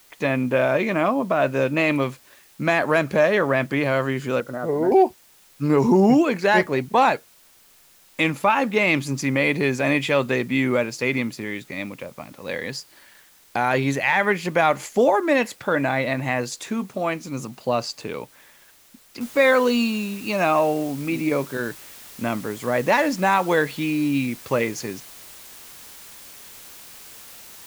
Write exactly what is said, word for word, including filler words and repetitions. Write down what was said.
and uh, you know, by the name of Matt Rempe or Rempe, however you feel like pronouncing it. Who exactly? But in five games since he made his N H L debut at a Stadium Series game, which I find hilarious, uh, he's averaged about four minutes per night and has two points and is a plus two. Fairly, you know, mediocre numbers, right? That is not where he plays his